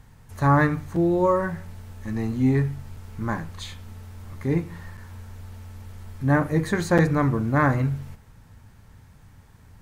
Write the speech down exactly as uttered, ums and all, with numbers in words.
time for, and then you match. Okay, now exercise number nine.